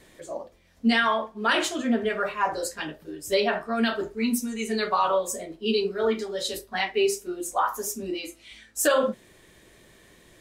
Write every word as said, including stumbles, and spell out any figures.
years old. Now, my children have never had those kind of foods. They have grown up with green smoothies in their bottles and eating really delicious plant-based foods, lots of smoothies. So